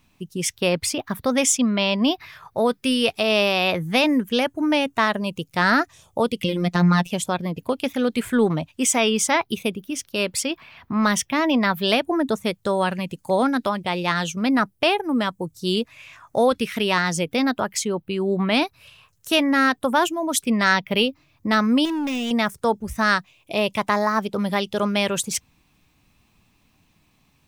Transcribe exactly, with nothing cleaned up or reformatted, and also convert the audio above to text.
αρνητική σκέψη, αυτό δεν σημαίνει ότι ε, δεν βλέπουμε τα αρνητικά, ότι κλείνουμε τα μάτια στο αρνητικό και θελοτυφλούμε. Ίσα ίσα η θετική σκέψη μας κάνει να βλέπουμε το θετό αρνητικό, να το αγκαλιάζουμε, να παίρνουμε από εκεί ό,τι χρειάζεται, να το αξιοποιούμε και να το βάζουμε όμως στην άκρη, να μην είναι αυτό που θα ε, καταλάβει το μεγαλύτερο μέρος της